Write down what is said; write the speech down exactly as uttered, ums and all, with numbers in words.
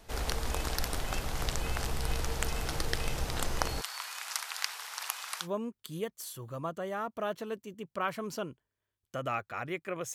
त्वं कियत् सुगमतया प्राचलत् इति प्राशंसन् तदा कार्यक्रमस्य